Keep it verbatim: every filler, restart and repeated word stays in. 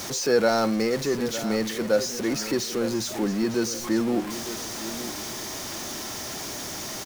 será a média aritmética das três questões escolhidas pelo